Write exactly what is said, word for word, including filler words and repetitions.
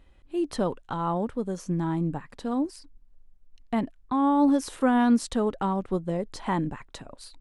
He toed out with his nine back toes, and all his friends toed out with their ten back toes.